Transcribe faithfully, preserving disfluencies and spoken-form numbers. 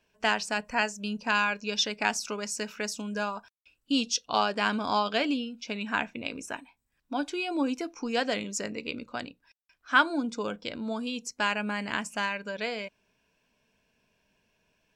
درصد تضمین کرد یا شکست رو به صفر رسونده. هیچ آدم عاقلی چنین حرفی نمیزنه. ما توی محیط پویا داریم زندگی میکنیم. همونطور که محیط بر من اثر داره،